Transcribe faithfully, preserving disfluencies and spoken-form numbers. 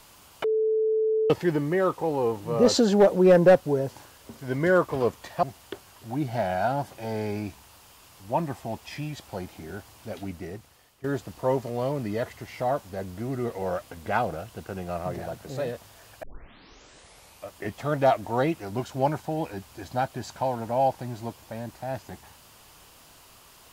Through the miracle of... Uh, this is what we end up with. Through the miracle of... We have a wonderful cheese plate here that we did. Here's the provolone, the extra sharp, the Gouda or Gouda, depending on how you yeah. like to say yeah. it. Uh, it turned out great. It looks wonderful. It, it's not discolored at all. Things look fantastic.